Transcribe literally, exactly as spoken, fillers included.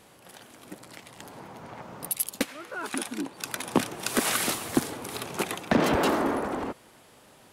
Ну так.